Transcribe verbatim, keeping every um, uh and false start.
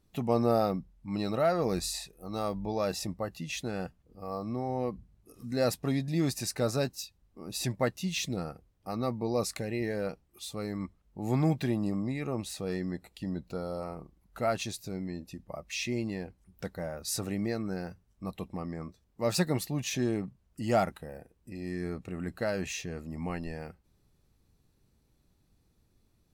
чтобы она мне нравилась, она была симпатичная, но для справедливости сказать, симпатична она была скорее своим внутренним миром, своими какими-то качествами, типа общения, такая современная на тот момент. Во всяком случае, яркая и привлекающая внимание.